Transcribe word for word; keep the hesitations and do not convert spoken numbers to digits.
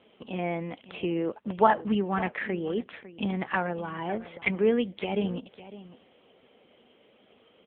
into what we want to create in our lives and really getting